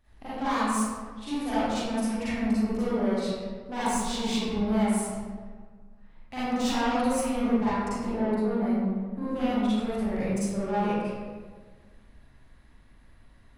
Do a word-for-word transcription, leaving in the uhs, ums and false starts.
At last she felt she must return to the village, lest she should be missed. And the child was handed back to the old woman, who vanished with her into the lake.